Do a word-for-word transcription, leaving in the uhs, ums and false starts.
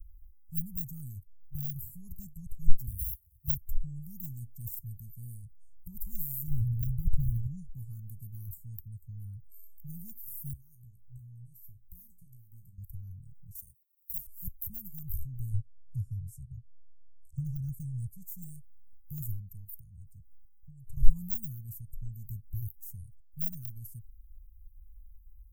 یعنی به جای برخورد دو تا جسم و تولید یک جسم دیگه، دو تا ذهن و دو تا روح با هم دیگه برخورد میکنن و یک خرد و دانش و درک جدیدی متولد میشه که حتما هم خوبه و هم زیبا. حالا هدف این یکی چیه؟ بازم جاودانگی. منتها نه به روش تولید بچه، نه به روش